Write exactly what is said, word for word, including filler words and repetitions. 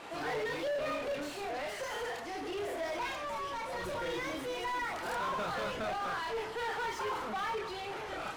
She's biting.